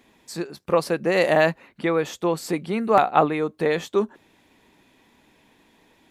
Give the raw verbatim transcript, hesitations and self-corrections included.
proceder é que eu estou seguindo ali o texto